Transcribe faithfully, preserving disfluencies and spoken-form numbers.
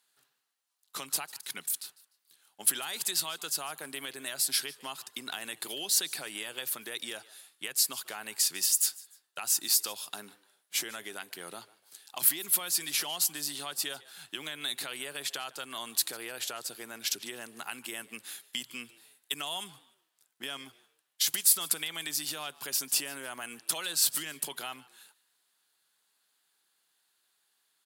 Kontakt knüpft. Und vielleicht ist heute der Tag, an dem ihr den ersten Schritt macht in eine große Karriere, von der ihr jetzt noch gar nichts wisst. Das ist doch ein schöner Gedanke, oder? Auf jeden Fall sind die Chancen, die sich heute hier jungen Karrierestartern und Karrierestarterinnen, Studierenden, Angehenden bieten, enorm. Wir haben Spitzenunternehmen, die sich hier heute präsentieren. Wir haben ein tolles Bühnenprogramm.